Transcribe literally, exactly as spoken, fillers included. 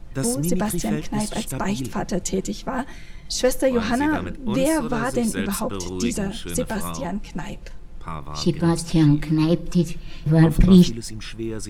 Das wo Sebastian Kneipp als Beichtvater tätig war. Schwester Johanna, wer war denn überhaupt dieser Sebastian Kneipp? Sebastian Kneipp, das war Priester.